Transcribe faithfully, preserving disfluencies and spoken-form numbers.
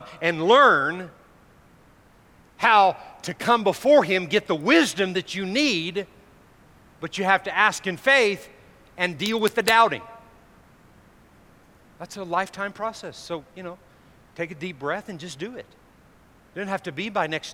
and learn how to come before Him, get the wisdom that you need, but you have to ask in faith and deal with the doubting. That's a lifetime process. So, you know, take a deep breath and just do it. It doesn't have to be by next